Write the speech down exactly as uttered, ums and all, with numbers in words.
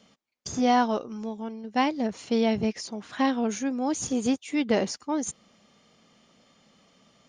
Pierre Morenval fait avec son frère jumeau ses études scientifiques.